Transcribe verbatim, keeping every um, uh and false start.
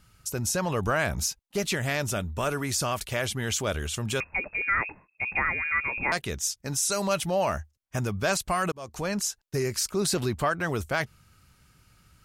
than similar brands. Get your hands on buttery soft cashmere sweaters from just jackets and so much more. And the best part about Quince, they exclusively partner with factories